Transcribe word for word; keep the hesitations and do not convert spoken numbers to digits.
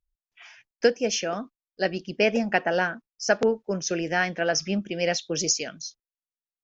Tot i això, la Viquipèdia en català s'ha pogut consolidar entre les vint primeres posicions.